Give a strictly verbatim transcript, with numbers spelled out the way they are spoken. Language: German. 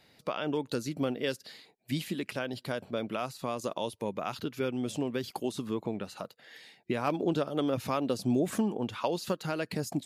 beeindruckt. Da sieht man erst, wie viele Kleinigkeiten beim Glasfaserausbau beachtet werden müssen und welche große Wirkung das hat. Wir haben unter anderem erfahren, dass Muffen und Hausverteilerkästen